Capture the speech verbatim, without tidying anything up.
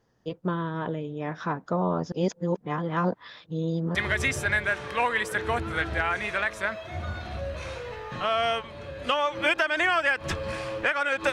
teeb ma lõi, aga ka see peal ja nii. Ka sisse nendelt loogilistelt kohtadelt ja nii ta läks, jah? No ütleme niimoodi, et ega nüüd